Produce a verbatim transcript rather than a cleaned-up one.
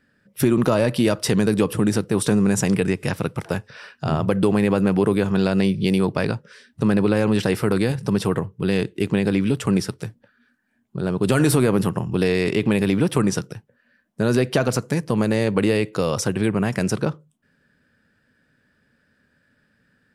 फिर उनका आया कि आप छः महीने तक जॉब छोड़ नहीं सकते। उस टाइम मैंने साइन कर दिया, क्या फ़र्क पड़ता है। बट दो महीने बाद मैं बोर हो गया, हमें लगा नहीं ये नहीं हो पाएगा। तो मैंने बोला यार मुझे टाइफाइड हो गया तो मैं छोड़ रहा हूँ। बोले एक महीने का लीव लो, छोड़ नहीं सकते। मतलब मेरे को जॉन्डिस हो गया, मैं छोड़ रहा हूँ। बोले एक महीने का लीव लो, छोड़ नहीं सकते। मैंने कहा क्या कर सकते हैं, तो मैंने बढ़िया एक सर्टिफिकेट बनाया कैंसर का।